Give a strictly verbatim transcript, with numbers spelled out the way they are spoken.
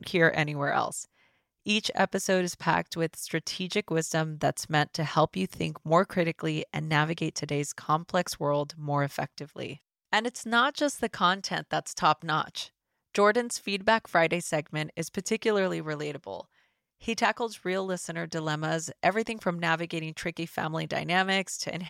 hear anywhere else. Each episode is packed with strategic wisdom that's meant to help you think more critically and navigate today's complex world more effectively. And it's not just the content that's top-notch. Jordan's Feedback Friday segment is particularly relatable. He tackles real listener dilemmas, everything from navigating tricky family dynamics to